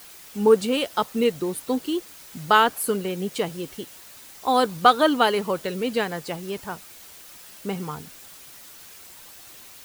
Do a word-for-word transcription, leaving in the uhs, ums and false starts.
मुझे अपने दोस्तों की बात सुन लेनी चाहिए थी और बगल वाले होटल में जाना चाहिए था। मेहमान।